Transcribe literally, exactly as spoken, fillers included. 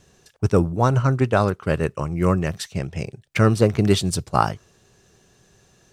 with a one hundred dollars credit on your next campaign. Terms and conditions apply.